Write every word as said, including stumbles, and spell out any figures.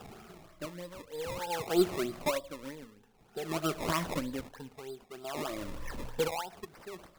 That never all ocean caught the wind. That never fashioned this composed benign. It all subsists